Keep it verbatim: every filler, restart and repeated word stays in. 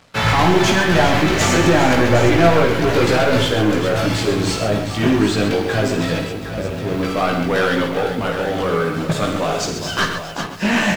I'm cheering down. Sit down, everybody. You know, with those Addams Family references, I do resemble Cousin Nick if I'm wearing a bowl, my bowler and sunglasses.